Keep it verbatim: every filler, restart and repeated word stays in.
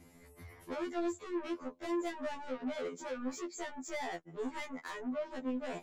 로이드 오스틴 미 국방장관이 오늘 제오십삼 차 미한 안보협의회